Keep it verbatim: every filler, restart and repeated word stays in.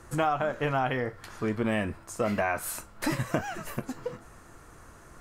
Not, not here. Sleeping in. Sundas.